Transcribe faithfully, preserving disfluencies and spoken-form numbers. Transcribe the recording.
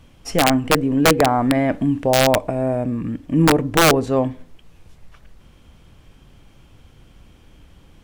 sia anche di un legame un po' ehm, morboso.